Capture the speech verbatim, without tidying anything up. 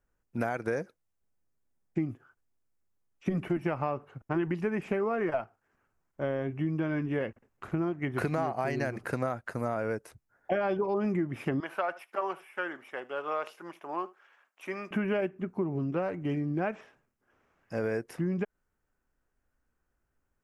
Nerede? Çin. Çin Türkçe halk. Hani bizde de şey var ya, e, düğünden önce kına gecesi mi Kına, aynen, yapılıyordu? kına kına, evet. Herhalde onun gibi bir şey. Mesela açıklaması şöyle bir şey. Biraz araştırmıştım onu. Çin Tüccar etnik grubunda gelinler Evet. düğünden